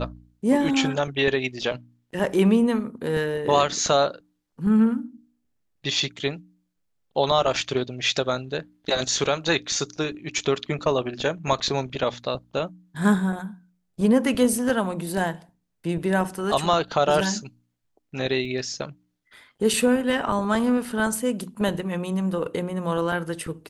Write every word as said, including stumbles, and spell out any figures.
da. Bu Ya üçünden bir yere gideceğim. ya eminim eee, Varsa hı hı. bir fikrin, onu araştırıyordum işte ben de. Yani sürem de kısıtlı, üç dört gün kalabileceğim. Maksimum bir hafta hatta. Hı hı. Yine de gezilir ama güzel. Bir, bir haftada çok Ama güzel. kararsın nereyi gezsem. Ya şöyle Almanya ve Fransa'ya gitmedim. Eminim de eminim oralar da çok